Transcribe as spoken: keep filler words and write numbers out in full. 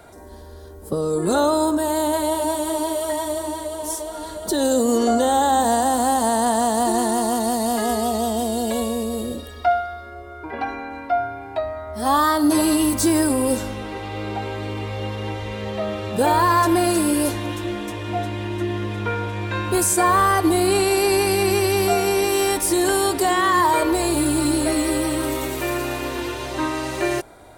For romance tonight, I need you by me, beside me to guide me.